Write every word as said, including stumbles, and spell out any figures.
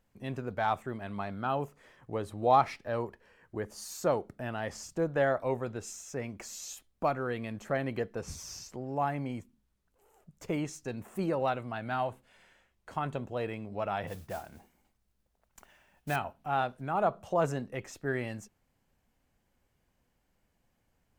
into the bathroom, and my mouth was washed out with soap, and I stood there over the sink sputtering and trying to get the slimy taste and feel out of my mouth, contemplating what I had done. Now, uh, not a pleasant experience.